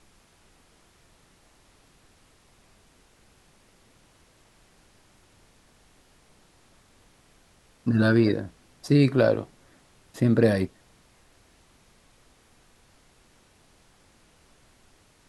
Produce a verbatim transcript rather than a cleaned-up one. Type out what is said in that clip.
De la vida. Sí, claro, siempre hay.